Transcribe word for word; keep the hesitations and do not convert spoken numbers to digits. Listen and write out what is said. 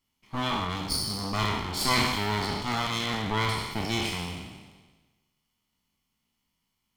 France, medical safety was a pioneer in breast physician.